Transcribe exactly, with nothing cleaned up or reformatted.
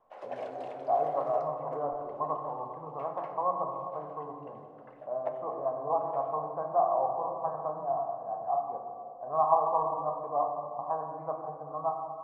لعيب انا طبيعي مضى صورتين وثلاثه خلاص انا مش محتاج شغل تاني. آه شو يعني الوقت بتاع الشغل التاني لا او فرص حاجه تانيه يعني افيد ان انا احاول اطور من نفسي بقى في حاجه جديده بحيث ان انا